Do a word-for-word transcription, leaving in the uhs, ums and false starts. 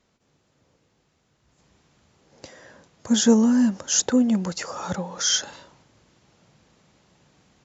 пожелаем что нибудь хорошее